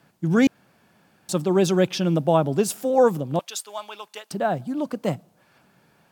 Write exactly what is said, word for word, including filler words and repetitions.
You read of the resurrection in the Bible. There's four of them, not just the one we looked at today. You look at that.